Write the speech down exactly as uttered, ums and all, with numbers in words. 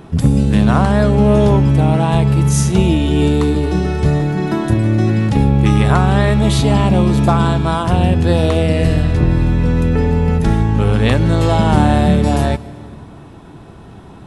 Then I awoke, thought I could see you behind the shadows by my bed, but in the light